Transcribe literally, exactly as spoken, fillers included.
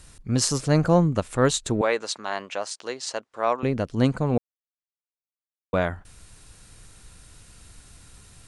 Missus Lincoln, the first to weigh this man justly, said proudly that Lincoln where